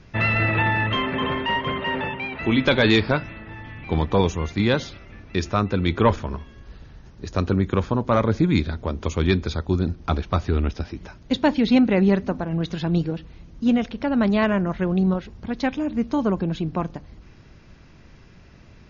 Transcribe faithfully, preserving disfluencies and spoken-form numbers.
Julita Calleja, como todos los días, está ante el micrófono. Está ante el micrófono para recibir a cuantos oyentes acuden al espacio de nuestra cita. Espacio siempre abierto para nuestros amigos y en el que cada mañana nos reunimos para charlar de todo lo que nos importa.